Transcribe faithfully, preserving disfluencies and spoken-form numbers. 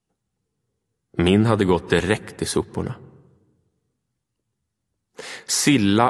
Min hade gått direkt i soporna. Silla